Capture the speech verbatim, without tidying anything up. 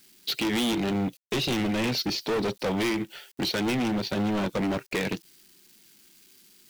viin on esimene Eestis toodetav viin, mis on inimese nimega markeeritud.